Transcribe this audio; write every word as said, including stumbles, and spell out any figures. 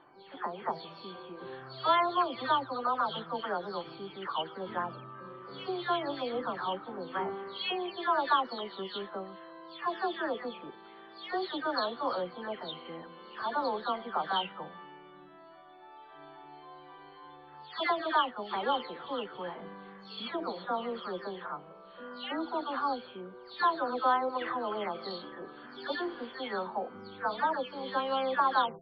很小的细菌。格莱莫也知道这个妈妈就受不了这种细菌淘气的家里。信生原本也想逃出门外，却因听到了大声的窸窸声，他撤去了自己，真是件难受恶心的感觉，爬到楼上去找大熊。他带着大熊把药水吐了出来，一切总算恢复了正常。由于过度好奇，大熊和哆啦 A 梦看了未来正史，可是十四年后，长大的信生因为大大